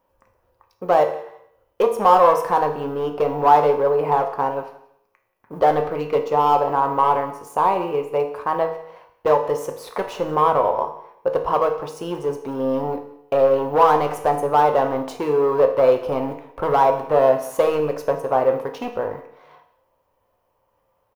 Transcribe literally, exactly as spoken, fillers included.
But its model is kind of unique, and why they really have kind of done a pretty good job in our modern society is they've kind of built this subscription model, what the public perceives as being a, one, expensive item, and two, that they can provide the same expensive item for cheaper.